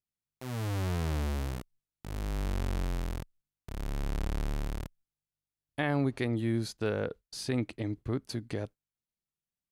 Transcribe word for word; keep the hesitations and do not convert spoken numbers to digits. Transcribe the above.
And we can use the sync input to get